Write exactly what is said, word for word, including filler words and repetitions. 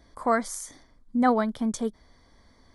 Of course, no one can take